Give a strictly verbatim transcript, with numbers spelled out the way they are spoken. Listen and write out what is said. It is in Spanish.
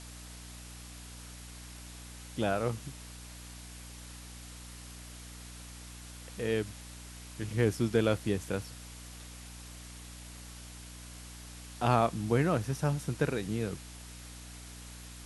Claro. Eh, el Jesús de las fiestas. Ah, bueno, ese está bastante reñido.